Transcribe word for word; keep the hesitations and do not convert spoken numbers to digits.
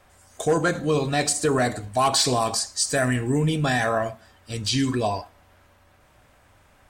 Corbett will next direct "Vox Lux", starring Rooney Mara and Jude Law.